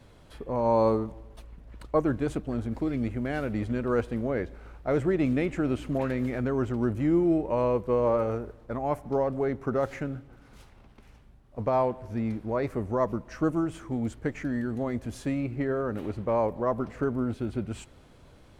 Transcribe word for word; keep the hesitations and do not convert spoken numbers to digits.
uh, other disciplines, including the humanities, in interesting ways. I was reading Nature this morning, and there was a review of uh, an off-Broadway production about the life of Robert Trivers, whose picture you're going to see here, and it was about Robert Trivers as a dis